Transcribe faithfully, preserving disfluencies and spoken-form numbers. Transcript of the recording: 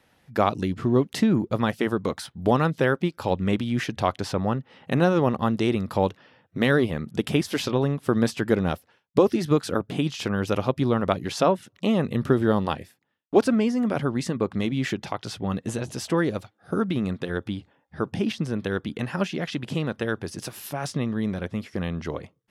Gottlieb, who wrote two of my favorite books, one on therapy called Maybe You Should Talk to Someone, and another one on dating called Marry Him, The Case for Settling for Mister Good Enough. Both these books are page turners that'll help you learn about yourself and improve your own life. What's amazing about her recent book, Maybe You Should Talk to Someone, is that it's a story of her being in therapy, her patients in therapy, and how she actually became a therapist. It's a fascinating read that I think you're going to enjoy.